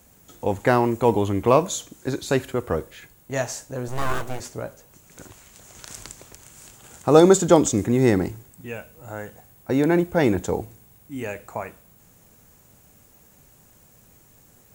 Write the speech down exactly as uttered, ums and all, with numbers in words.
of gown, goggles and gloves. Is it safe to approach? Yes, there is no obvious threat. Okay. Hello, Mister Johnson, can you hear me? Yeah, hi. Are you in any pain at all? Yeah, quite.